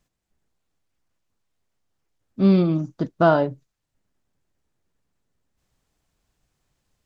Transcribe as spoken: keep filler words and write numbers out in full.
Ừ, tuyệt vời.